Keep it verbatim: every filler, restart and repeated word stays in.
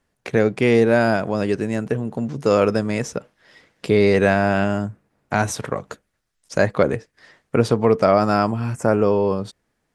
Creo que era, bueno, yo tenía antes un computador de mesa que era ASRock. ¿Sabes cuál es? Pero soportaba nada más hasta los